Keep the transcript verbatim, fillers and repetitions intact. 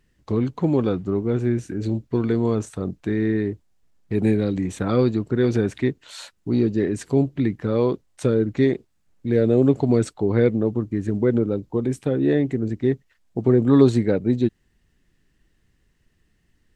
alcohol como las drogas es, es un problema bastante generalizado, yo creo. O sea, es que, uy, oye, es complicado saber que le dan a uno como a escoger, ¿no? Porque dicen, bueno, el alcohol está bien, que no sé qué. O por ejemplo, los cigarrillos.